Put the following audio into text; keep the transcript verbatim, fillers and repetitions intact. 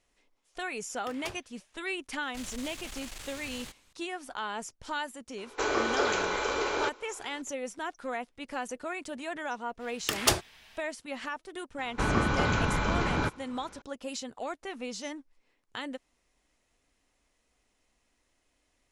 three. So negative three times negative three gives us positive nine. But this answer is not correct because according to the order of operation, first we have to do parentheses, then exponents, then multiplication or division, and the